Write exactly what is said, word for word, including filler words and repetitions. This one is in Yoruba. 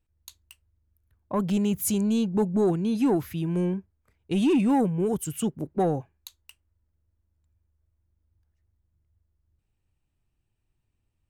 Ọ̀gìnìtì ni gbogbo òní yóò fi mú, èyí yóò mú òtútù púpọ̀.